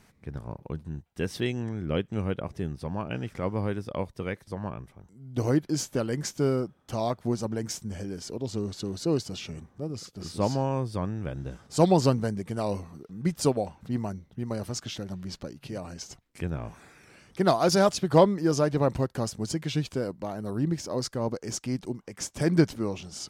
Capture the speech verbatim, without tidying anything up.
Genau, und deswegen läuten wir heute auch den Sommer ein. Ich glaube, heute ist auch direkt Sommeranfang. Heute ist der längste Tag, wo es am längsten hell ist, oder? So, so, so ist das schön. Ne? Das, das Sommersonnenwende. Sommersonnenwende, genau. Mitsommer, wie man, wie man ja festgestellt haben, wie es bei Ikea heißt. Genau. Genau, also herzlich willkommen. Ihr seid ja beim Podcast Musikgeschichte bei einer Remix-Ausgabe. Es geht um Extended Versions.